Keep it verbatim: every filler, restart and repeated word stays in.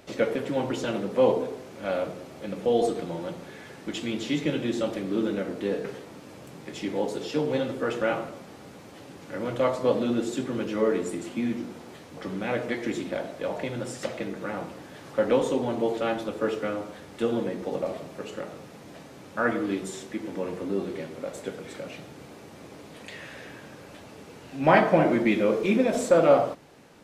She's got fifty-one percent of the vote uh, in the polls at the moment, which means she's going to do something Lula never did. If she holds it, she'll win in the first round. Everyone talks about Lula's supermajorities, these huge, dramatic victories he had. They all came in the second round. Cardoso won both times in the first round. Dilma may pull it off in the first round. Arguably, it's people voting for Lula again, but that's a different discussion. My point would be, though, even if Seta